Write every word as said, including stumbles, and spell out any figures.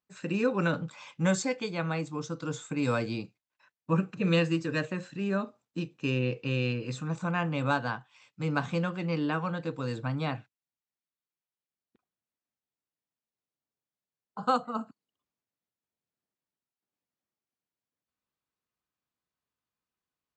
Frío, bueno, no sé a qué llamáis vosotros frío allí, porque me has dicho que hace frío y que, eh, es una zona nevada. Me imagino que en el lago no te puedes bañar.